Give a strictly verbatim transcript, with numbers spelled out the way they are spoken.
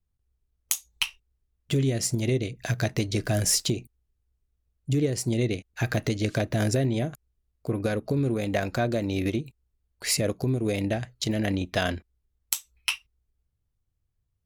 Julius Nyerere akategeka nsi ki? Julius Nyerere akategeka Tanzania kuruga rukumi rwenda nkaaga n'ibiri kuhisa rukumi rwenda kinaana n'itaano.